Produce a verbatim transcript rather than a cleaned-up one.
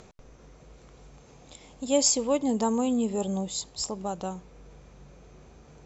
я сегодня домой не вернусь слобода